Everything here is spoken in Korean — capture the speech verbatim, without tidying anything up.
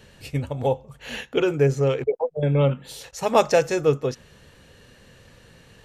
이나 뭐 그런 데서 이렇게 보면은 사막 자체도 또